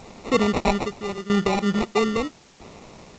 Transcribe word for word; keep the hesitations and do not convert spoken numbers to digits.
für den Fernsehserien werden die Olymp